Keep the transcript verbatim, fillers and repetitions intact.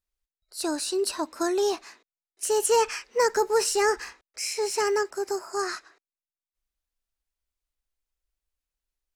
酒心巧克力，姐姐那可不行，吃下那个的话。